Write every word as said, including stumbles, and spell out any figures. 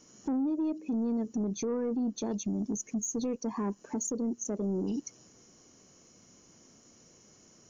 Only the opinion of the majority judgment is considered to have precedent-setting weight.